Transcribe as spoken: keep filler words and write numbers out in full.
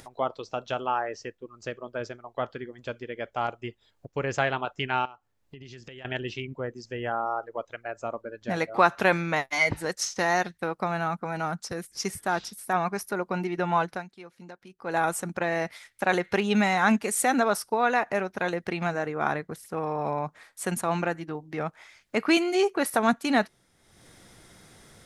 un quarto sta già là e se tu non sei pronto alle sei meno un quarto ti comincia a dire che è tardi, oppure sai la mattina gli dici svegliami alle cinque e ti sveglia alle quattro e mezza, roba del genere. Alle quattro e mezza, certo, come no, come no, cioè, ci sta, ci sta, ma questo lo condivido molto anch'io fin da piccola, sempre tra le prime, anche se andavo a scuola ero tra le prime ad arrivare, questo senza ombra di dubbio. E quindi questa mattina